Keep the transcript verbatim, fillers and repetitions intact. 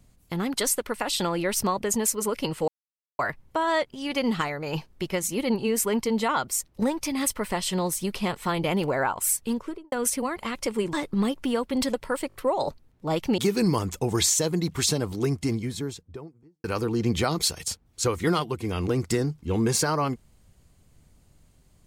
And I'm just the professional your small business was looking for. But you didn't hire me because you didn't use LinkedIn Jobs. LinkedIn has professionals you can't find anywhere else, including those who aren't actively but might be open to the perfect role, like me. Given month, over seventy percent of LinkedIn users don't visit other leading job sites. So if you're not looking on LinkedIn, you'll miss out on